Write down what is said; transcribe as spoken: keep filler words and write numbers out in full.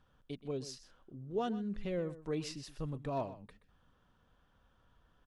It was one pair of braces for Magog.